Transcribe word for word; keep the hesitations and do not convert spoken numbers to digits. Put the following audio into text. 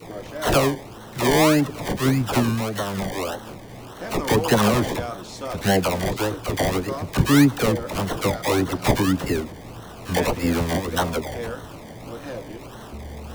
So, World three G mobile network. The generation of mobile network provided improved data transfer over three G. Most of you will not remember that.